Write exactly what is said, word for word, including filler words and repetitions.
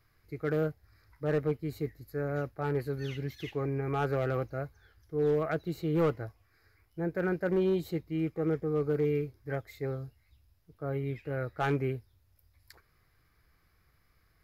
तिकडं बऱ्यापैकी शेतीचा पाहण्याचा जो दृष्टिकोन माझावाला होता तो अतिशय हे होता. नंतर नंतर मी शेती टोमॅटो वगैरे द्राक्ष काही कांदे